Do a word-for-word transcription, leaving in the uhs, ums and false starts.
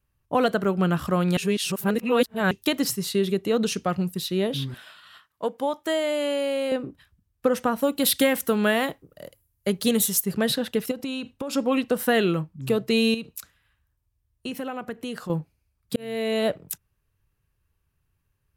όλα τα προηγούμενα χρόνια ζωής σου και τις θυσίες, γιατί όντως υπάρχουν θυσίες. Mm. Οπότε προσπαθώ και σκέφτομαι εκείνες τις στιγμές, είχα σκεφτεί ότι πόσο πολύ το θέλω mm. και ότι ήθελα να πετύχω. Και